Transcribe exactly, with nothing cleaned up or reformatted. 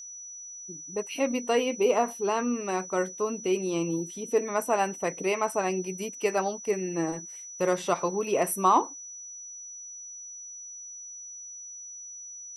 بتحبي طيب ايه افلام كرتون تاني؟ يعني في فيلم مثلا فاكراه مثلا جديد كده ممكن ترشحوهولي اسمعه؟